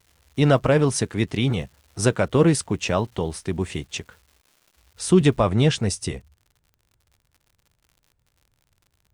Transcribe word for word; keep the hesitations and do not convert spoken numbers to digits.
и направился к витрине, за которой скучал толстый буфетчик. Судя по внешности,